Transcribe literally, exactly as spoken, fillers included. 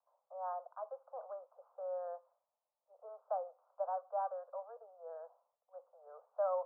And I just can't wait to share the insights that I've gathered over the year with you. So